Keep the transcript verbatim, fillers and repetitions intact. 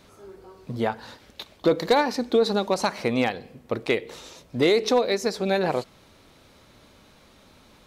Ya. Lo que acabas de decir tú es una cosa genial. ¿Por qué? De hecho, esa es una de las razones